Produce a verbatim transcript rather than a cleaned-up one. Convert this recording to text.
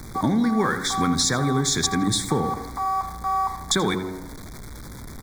only works when the cellular system is full. So it